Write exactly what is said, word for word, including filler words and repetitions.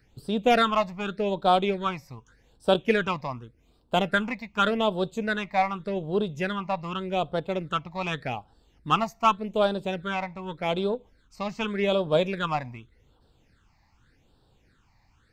సీతారామరాజు పేరుతో ఒక audio voice circulate అవుతోంది. తన తండ్రికి కరోనా వచ్చిందనే కారణంతో ఊరి జనం అంతా దూరంగా పెట్టడం తట్టుకోలేక మనస్తాపంతో ఆయన చనిపోయారంటూ ఒక ఆడియో సోషల్ మీడియాలో వైరల్గా మారింది.